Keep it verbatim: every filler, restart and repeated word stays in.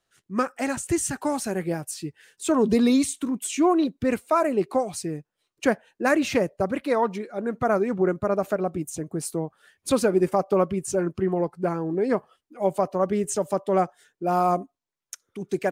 Ma è la stessa cosa, ragazzi. Sono delle istruzioni per fare le cose. Cioè, la ricetta, perché oggi hanno imparato, io pure ho imparato a fare la pizza in questo, non so se avete fatto la pizza nel primo lockdown, io ho fatto la pizza, ho fatto la, la tutti i